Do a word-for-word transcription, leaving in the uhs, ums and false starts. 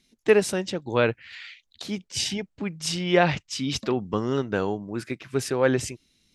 Interessante agora. Que tipo de artista ou banda ou música que você olha assim?